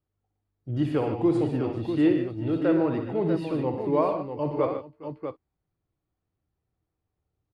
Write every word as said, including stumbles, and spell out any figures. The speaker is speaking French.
Différentes causes sont identifiées, notamment les conditions d'emploi, emploi.